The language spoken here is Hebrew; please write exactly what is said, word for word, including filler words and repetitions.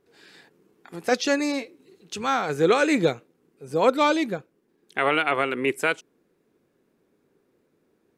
מצד שני, תשמע, זה לא הליגה. זה עוד לא הליגה. אבל, אבל מצד